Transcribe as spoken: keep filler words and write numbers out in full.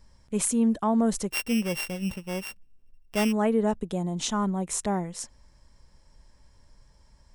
They seemed almost extinguished at intervals, then lighted up again and shone like stars.